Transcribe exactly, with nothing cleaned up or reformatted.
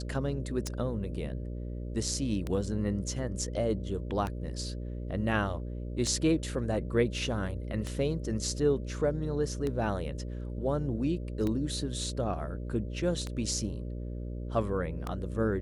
just coming to its own again. The sea was an intense edge of blackness, and now, escaped from that great shine, and faint and still tremulously valiant, one weak, elusive star could just be seen, hovering on the verge